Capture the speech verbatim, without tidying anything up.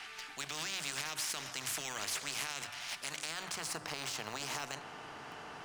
We believe you have something for us. We have an anticipation. We have an